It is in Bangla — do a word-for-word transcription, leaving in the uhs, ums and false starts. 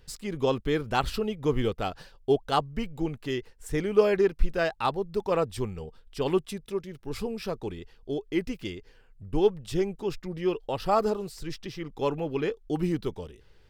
দস্তয়েভস্কির গল্পের দার্শনিক গভীরতা ও কাব্যিক গুণকে সেলুলয়েডের ফিতায় আবদ্ধ করার জন্য চলচ্চিত্রটির প্রশংসা করে ও এটিকে ডোভঝেঙ্কো স্টুডিওর অসাধারণ সৃষ্টিশীল কর্ম বলে অভিহিত করে